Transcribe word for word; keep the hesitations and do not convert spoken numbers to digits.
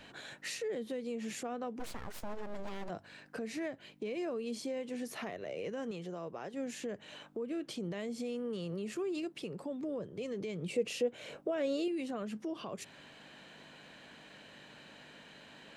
是最近是刷到不少刷他们家的，可是也有一些就是踩雷的，你知道吧？就是我就挺担心你，你说一个品控不稳定的店你去吃，万一遇上是不好吃。